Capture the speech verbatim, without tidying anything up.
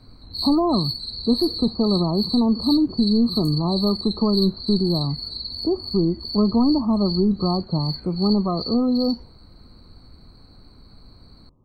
Hello, this is Priscilla Rice, and I'm coming to you from Live Oak Recording Studio. This week, we're going to have a rebroadcast of one of our earlier